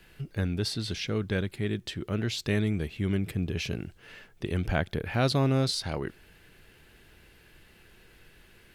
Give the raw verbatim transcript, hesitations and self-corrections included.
and this is a show dedicated to understanding the human condition, the impact it has on us, how we